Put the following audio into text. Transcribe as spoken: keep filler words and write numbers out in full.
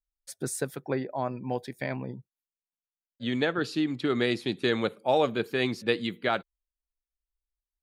specifically on multifamily. You never seem to amaze me, Tim, with all of the things that you've got